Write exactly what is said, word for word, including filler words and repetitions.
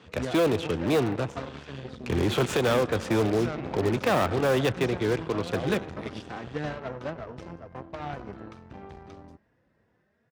o enmiendas que le hizo el Senado que han sido muy comunicadas. Una de ellas tiene que ver con los S L E P.